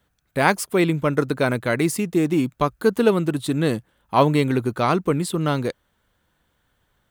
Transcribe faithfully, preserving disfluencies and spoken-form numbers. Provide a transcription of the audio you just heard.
Tax filing பண்றதுக்கான கடைசி தேதி பக்கத்துல வந்துருச்சுன்னு அவங்க எங்களுக்கு கால் பண்ணி சொன்னாங்க.